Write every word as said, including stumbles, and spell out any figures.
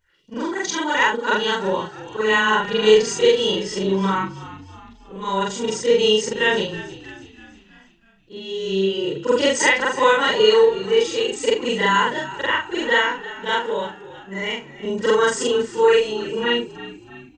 Nunca tinha morado com a minha avó. Foi a primeira experiência e uma, uma ótima experiência para mim. E porque, de certa forma, eu deixei de ser cuidada para cuidar da avó, né? Então, assim, foi uma